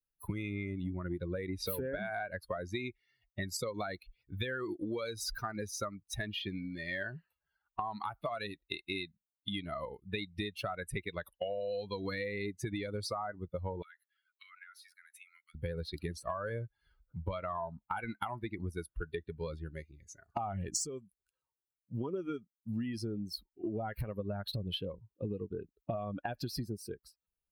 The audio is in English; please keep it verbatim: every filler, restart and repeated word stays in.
queen, you want to be the lady so Fair. bad, X, Y, Z. And so like there was kind of some tension there. Um, I thought it, it, it, you know, they did try to take it like all the way to the other side with the whole like, oh, now she's going to team up with Baelish against Arya. But um, I didn't. I don't think it was as predictable as you're making it sound. All right. So one of the reasons why I kind of relaxed on the show a little bit um, after season six,